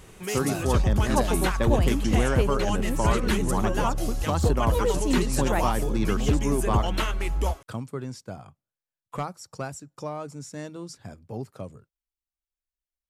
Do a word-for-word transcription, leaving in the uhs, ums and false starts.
thirty-four millimeters that will take you wherever and as far as you want to go. Plus, it offers a two point five liter Subaru box. Comfort and style. Crocs classic clogs and sandals have both covered.